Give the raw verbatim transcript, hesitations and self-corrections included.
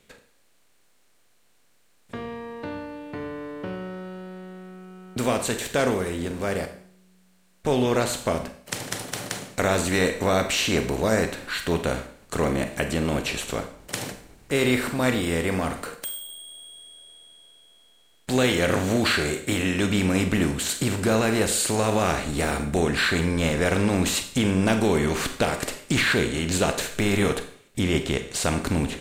двадцать второе января. Полураспад. Разве вообще бывает что-то, кроме одиночества? Эрих Мария Ремарк. Плеер в уши и любимый блюз, и в голове слова «я больше не вернусь», и ногою в такт, и шеей взад-вперед, и веки сомкнуть